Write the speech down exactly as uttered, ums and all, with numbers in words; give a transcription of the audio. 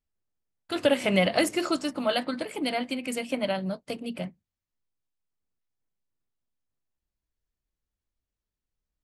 Cultura general. Es que justo es como la cultura general tiene que ser general, no técnica.